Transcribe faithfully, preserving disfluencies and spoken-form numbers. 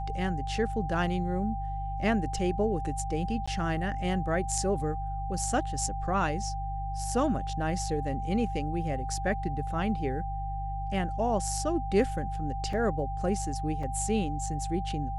and the cheerful dining room, and the table with its dainty china and bright silver was such a surprise, so much nicer than anything we had expected to find here, and all so different from the terrible places we had seen since reaching the